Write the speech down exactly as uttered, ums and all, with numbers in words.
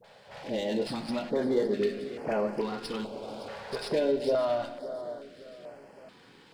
And this one's not going to be edited, kind of like the last one. Just because, uh,